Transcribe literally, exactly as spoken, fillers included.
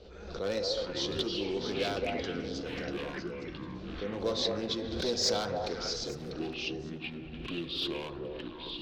Clarence, sou tudo obrigado por me resgatar. Eu não gosto nem de pensar no que é ser.